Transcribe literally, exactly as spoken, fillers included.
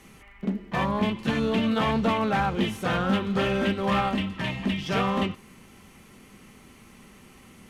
En tournant dans la rue Saint-Benoît, j'entends